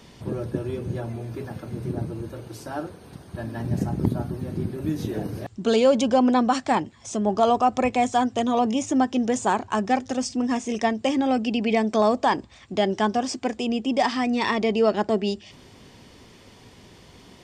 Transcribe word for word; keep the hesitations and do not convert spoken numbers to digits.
Laboratorium yang mungkin akan menjadi laboratorium terbesar dan hanya satu-satunya di Indonesia. Beliau juga menambahkan, semoga lokal perkayaan teknologi semakin besar agar terus menghasilkan teknologi di bidang kelautan dan kantor seperti ini tidak hanya ada di Wakatobi,